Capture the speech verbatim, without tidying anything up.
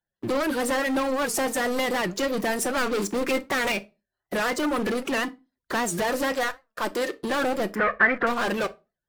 दोन हजार नऊ वर्सा जाल्ले राज्य विधानसभा वेंचणुकेत ताणे राजमुंड्रींतल्यान खासदार जाग्या खातीर लढो घेतलो आनी तो हारलो।